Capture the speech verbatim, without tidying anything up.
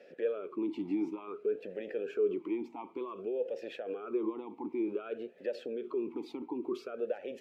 pela, como a gente diz lá, quando a gente brinca no show de primos, estava pela boa para ser chamado e agora é a oportunidade de assumir como professor concursado da Rede